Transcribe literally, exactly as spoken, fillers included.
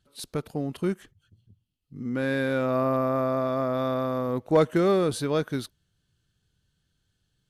c'est pas trop mon truc. Mais euh, quoique, c'est vrai que